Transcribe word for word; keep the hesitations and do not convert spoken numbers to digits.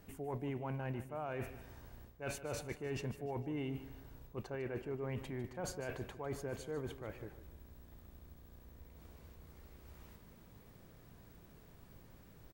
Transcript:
four B one ninety-five, that specification four B will tell you that you're going to test that to twice that service pressure.